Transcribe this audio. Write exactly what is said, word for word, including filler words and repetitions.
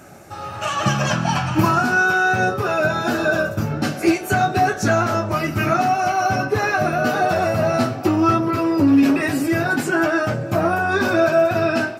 Mamă, ființa mea cea mai dragă, tu îmi luminezi viața.